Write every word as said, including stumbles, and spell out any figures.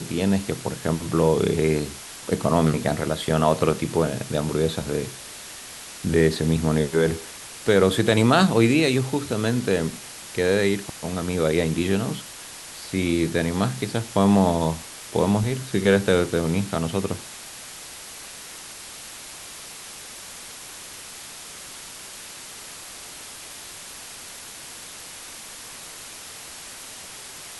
tienes que, por ejemplo, es económica en relación a otro tipo de, de hamburguesas de, de ese mismo nivel. Pero si te animás, hoy día yo justamente quedé de ir con un amigo ahí a Indigenous. Si te animás, quizás podemos, podemos ir. Si quieres, te, te unís a nosotros.